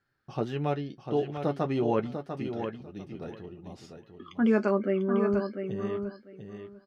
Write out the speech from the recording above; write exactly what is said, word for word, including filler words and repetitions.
始まりと再び終わりっていうタイトルでいただいております。ありがとうございます。ありがとうございます。えーえー